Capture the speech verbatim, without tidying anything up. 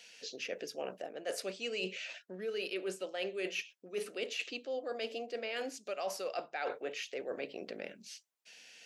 relationship is one of them. And that Swahili really, it was the language with which people were making demands, but also about which they were making demands.